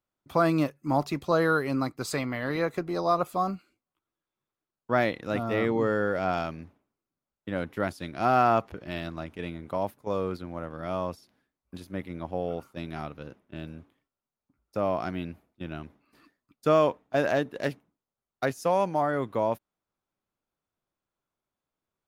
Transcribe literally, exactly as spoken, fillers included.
playing it multiplayer in like the same area could be a lot of fun. Right. Like um, they were, um, you know, dressing up and like getting in golf clothes and whatever else, and just making a whole thing out of it. And so, I mean, you know, so I, I, I, I saw Mario Golf